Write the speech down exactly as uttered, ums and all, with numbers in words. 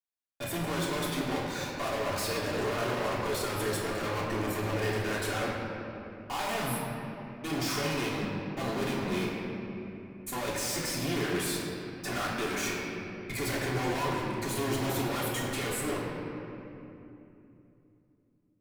I think whereas most people, I don't want to say that, I don't want to post on Facebook, I don't want people to think I'm an ignorant time. I have been training unwittingly for like six years to not give a shit. Because I could no longer, because there was nothing left to care for.